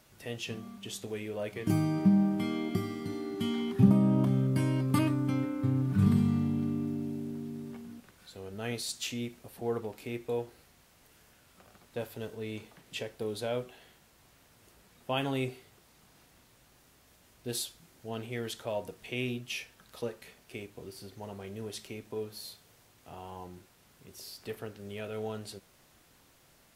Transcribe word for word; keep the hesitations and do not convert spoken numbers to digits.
tension just the way you like it. So a nice, cheap, affordable capo. Definitely check those out. Finally, this one here is called the Page Click capo. This is one of my newest capos. Um, it's different than the other ones.